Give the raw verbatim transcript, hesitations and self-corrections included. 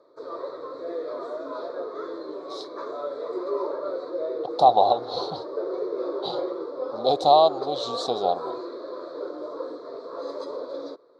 Tamam. Metehan mı, Jules Sezar mı?